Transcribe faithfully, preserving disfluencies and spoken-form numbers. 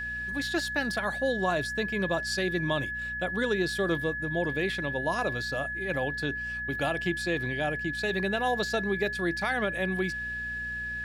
We just spend our whole lives thinking about saving money. That really is sort of a, the motivation of a lot of us, uh, you know, to, we've got to keep saving, we got to keep saving. And then all of a sudden we get to retirement and we